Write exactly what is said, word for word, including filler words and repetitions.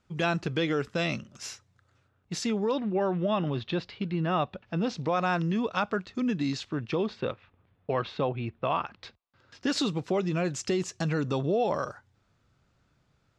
moved on to bigger things. You see, World War One was just heating up, and this brought on new opportunities for Joseph, or so he thought. This was before the United States entered the war.